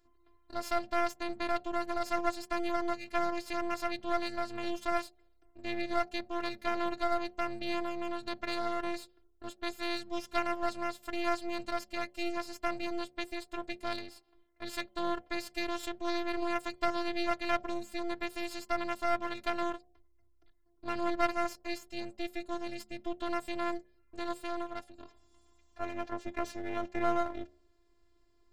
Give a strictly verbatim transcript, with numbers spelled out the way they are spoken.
Las altas temperaturas de las aguas están llevando a que cada vez sean más habituales las medusas, debido a que por el calor cada vez también hay menos depredadores. Los peces buscan aguas más frías, mientras que aquí ya se están viendo especies tropicales. El sector pesquero se puede ver muy afectado debido a que la producción de peces está amenazada por el calor. Manuel Vargas es científico del Instituto Nacional del Oceanográfico. La cadena trófica se ve alterada.